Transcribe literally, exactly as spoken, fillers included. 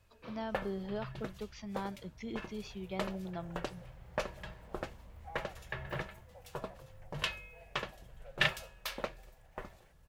гына быыһыах курдук санаан ытыы-ытыы сүүрэн уҥунаммытым